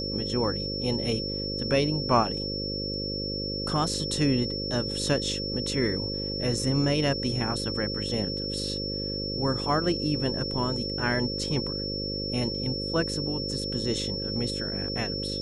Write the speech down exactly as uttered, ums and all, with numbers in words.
majority in a debating body constituted of such material as then made up the House of Representatives, were hardly even upon the iron temper and inflexible disposition of Mister Adams.